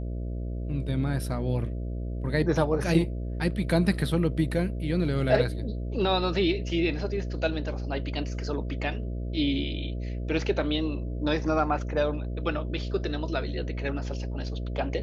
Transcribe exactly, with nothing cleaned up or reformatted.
un tema de sabor. Porque hay, de sabor, hay, sí. hay picantes que solo pican y yo no le veo la gracia. No, no, sí, sí, en eso tienes totalmente razón. Hay picantes que solo pican, y pero es que también no es nada más crear un... Bueno, en México tenemos la habilidad de crear una salsa con esos picantes.